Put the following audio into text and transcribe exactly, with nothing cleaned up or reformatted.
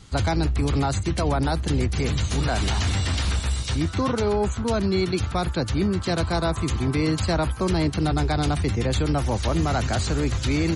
zakana ny orinasy ity tao anatin'ny telo volana. Itory ireo filohan'ny ligy faritra dimy mikarakara fivoriam-be tsy ara-potoana entina nanganana federasiona vaovao ny malagasy ireo ekibe ny